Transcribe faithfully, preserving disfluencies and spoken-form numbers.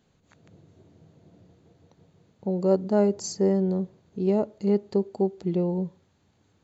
угадай цену я эту куплю